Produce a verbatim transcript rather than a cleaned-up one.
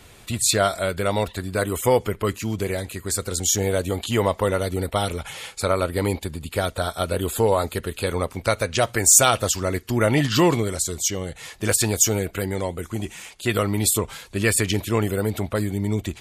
notizia eh, della morte di Dario Fo, per poi chiudere anche questa trasmissione di Radio Anch'io, ma poi la Radio ne parla, sarà largamente dedicata a Dario Fo, anche perché era una puntata già pensata sulla lettura nel giorno dell'assegnazione del premio Nobel, quindi chiedo al Ministro degli Esteri Gentiloni veramente un paio di minuti